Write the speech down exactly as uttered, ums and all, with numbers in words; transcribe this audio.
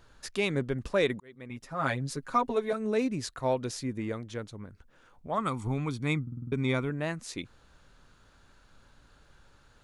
This game had been played a great many times. A couple of young ladies called to see the young gentleman, one of whom was named and the other Nancy.